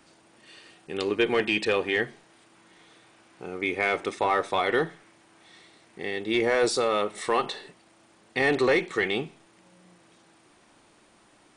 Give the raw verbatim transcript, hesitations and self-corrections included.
In a little bit more detail here, uh, we have the Firefighter, and he has uh, front and leg printing.